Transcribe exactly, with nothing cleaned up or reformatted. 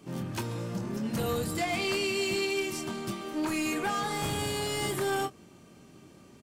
Those days we rise